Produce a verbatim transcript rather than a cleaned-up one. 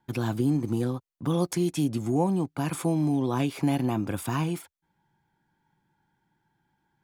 Vedľa Windmill bolo cítiť vôňu parfúmu Leichner number päť